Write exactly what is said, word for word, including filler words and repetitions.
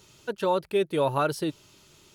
चौथ के त्योहार से